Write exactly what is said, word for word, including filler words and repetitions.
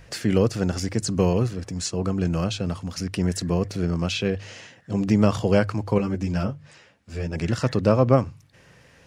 תפילות ונחזיק אצבעות, ותמסור גם לנועה שאנחנו מחזיקים אצבעות, וממש עומדים מאחוריה כמו כל המדינה, ונגיד לך תודה רבה.